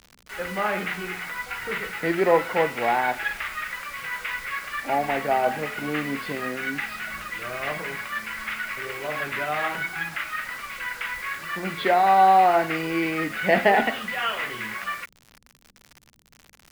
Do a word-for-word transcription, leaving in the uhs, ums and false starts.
It's mine. Maybe it'll record black. Oh my god, look, Looney Tunes. No. For the love of God. Johnny Depp. Johnny.